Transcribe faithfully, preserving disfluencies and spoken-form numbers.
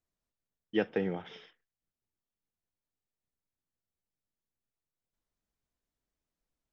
やってみます。